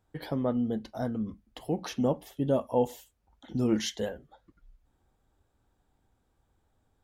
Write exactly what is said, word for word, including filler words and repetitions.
Hier kann man mit einem Druckknopf wieder auf Null stellen.